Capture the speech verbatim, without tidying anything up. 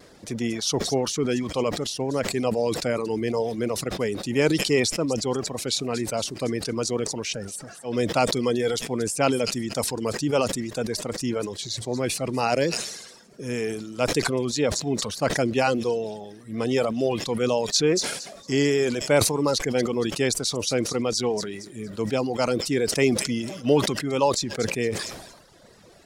di soccorso ed aiuto alla persona che una volta erano meno, meno frequenti. Vi è richiesta maggiore professionalità, assolutamente maggiore conoscenza. È aumentato in maniera esponenziale l'attività formativa e l'attività addestrativa, non ci si può mai fermare. Eh, la tecnologia appunto sta cambiando in maniera molto veloce e le performance che vengono richieste sono sempre maggiori. E dobbiamo garantire tempi molto più veloci perché